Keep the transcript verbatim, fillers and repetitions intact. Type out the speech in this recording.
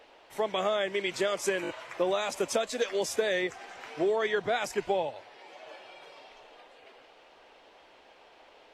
From behind, Mimi Johnson, the last to touch it. It will stay Warrior basketball.